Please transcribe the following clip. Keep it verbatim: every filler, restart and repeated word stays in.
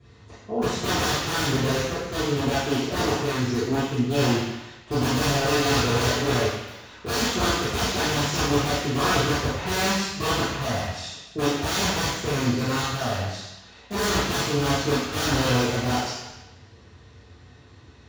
I want to start my time today talking about these other things that we can do to begin our living the right way. First off, the first thing I said we have to do is let the past be the past. We all have things in our past. And I was talking last week primarily about